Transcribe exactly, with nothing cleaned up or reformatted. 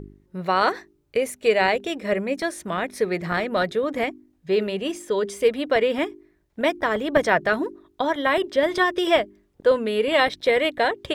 वाह! इस किराए के घर में जो स्मार्ट सुविधाएँ मौजूद हैं, वे मेरी सोच से भी परे हैं। मैं ताली बजाता हूँ और लाइट जल जाती है, तो मेरे आश्चर्य का